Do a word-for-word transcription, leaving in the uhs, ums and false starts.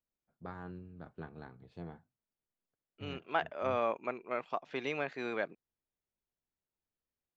บ้านแบบหลังๆใช่ไหมเอออืมไม่เอ่อมันมันความฟีลลิงมันคือแบบ